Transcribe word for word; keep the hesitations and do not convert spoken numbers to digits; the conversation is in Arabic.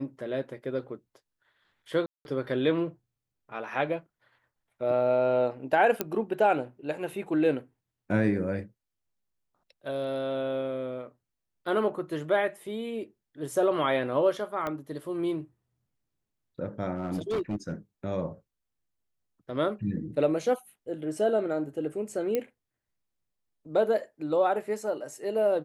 تلاتة كده كنت مش فاكر كنت باكلمه على حاجة، فانت عارف الجروب بتاعنا اللي احنا فيه كلنا. ايوه ايوه آه... انا ما كنتش باعت فيه رسالة معينة، هو شافها عند تليفون مين؟ صفحة سمير. مستقيم سنة اه تمام. مم. فلما شاف الرسالة من عند تليفون سمير بدأ اللي هو عارف يسأل أسئلة